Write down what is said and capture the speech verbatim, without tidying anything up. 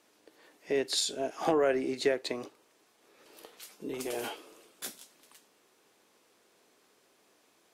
it's uh, already ejecting the uh,